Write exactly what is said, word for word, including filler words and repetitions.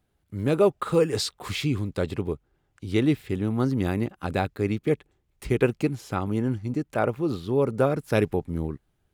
مےٚ گوٚو خالص خوشی ہُند تجربہٕ ییٚلہ فلمہ منٛز میانہ اداکٲری پیٹھ تھیٹر کٮ۪ن سامعینن ہٕنٛد طرفہٕ زوردار ژَرِپوٚپ میوٗل۔